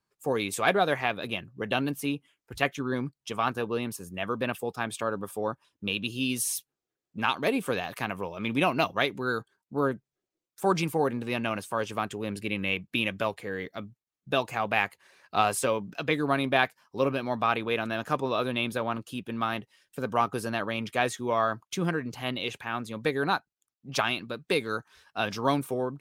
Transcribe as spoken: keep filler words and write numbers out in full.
for you. So I'd rather have, again, redundancy, protect your room. Javonte Williams has never been a full-time starter before. Maybe he's not ready for that kind of role. I mean, we don't know, right? We're we're forging forward into the unknown as far as Javonte Williams getting a being a bell carrier, a bell cow back. Uh, so a bigger running back, a little bit more body weight on them. A couple of other names I want to keep in mind for the Broncos in that range, guys who are two hundred ten-ish pounds, you know, bigger, not giant, but bigger. Uh, Jerome Ford,